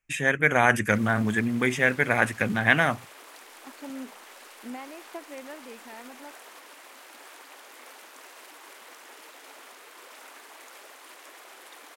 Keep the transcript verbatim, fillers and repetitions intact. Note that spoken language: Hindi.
शहर पे राज करना है, मुझे मुंबई शहर पे राज करना है ना। अच्छा, म- मैंने इसका ट्रेलर देखा है, मतलब